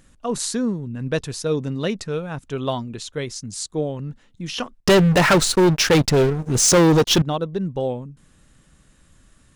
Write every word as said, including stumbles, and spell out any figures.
Oh, soon, and better so than later, after long disgrace and scorn, you shot dead the household traitor, the soul that should not have been born.